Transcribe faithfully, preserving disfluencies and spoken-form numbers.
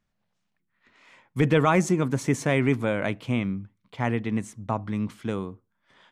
With the rising of the Sisai River I came, carried in its bubbling flow,